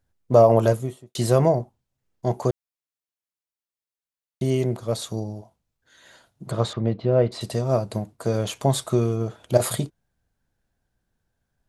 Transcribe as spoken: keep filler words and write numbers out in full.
Bah, on l'a vu suffisamment. On connaît le film grâce aux, grâce aux médias, et cetera. Donc, euh, je pense que l'Afrique,